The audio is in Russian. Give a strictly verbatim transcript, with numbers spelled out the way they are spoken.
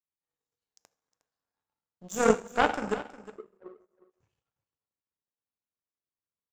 джой как играть в